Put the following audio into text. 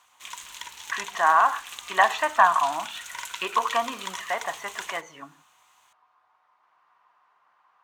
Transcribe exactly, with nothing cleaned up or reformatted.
Plus tard, il achète un ranch et organise une fête à cette occasion.